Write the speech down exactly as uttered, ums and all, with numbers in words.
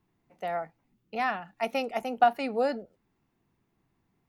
There. Yeah. I think I think Buffy would